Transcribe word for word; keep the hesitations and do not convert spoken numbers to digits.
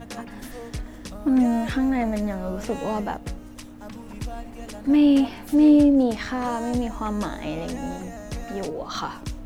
ข้างในมันยังรู้สึกว่าแบบไม่ไม่มีค่าไม่มีความหมายอะไรอย่างนี้อยู่อะค่ะ